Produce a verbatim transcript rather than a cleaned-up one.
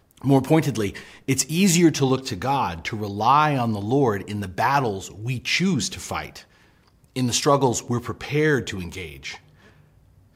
More pointedly, it's easier to look to God, to rely on the Lord in the battles we choose to fight, in the struggles we're prepared to engage.